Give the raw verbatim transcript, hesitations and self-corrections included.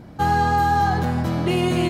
đi.